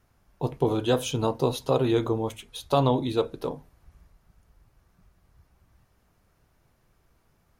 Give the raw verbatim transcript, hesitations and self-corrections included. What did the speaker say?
"Odpowiedziawszy na to, stary jegomość stanął i zapytał."